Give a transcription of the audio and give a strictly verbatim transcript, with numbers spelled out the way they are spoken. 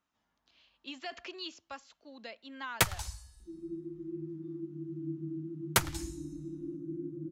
И заткнись, паскуда, и надо.